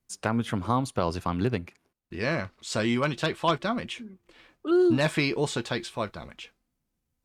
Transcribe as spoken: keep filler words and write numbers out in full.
It's damage from harm spells if I'm living. Yeah, so you only take five damage. Ooh. Neffy also takes five damage.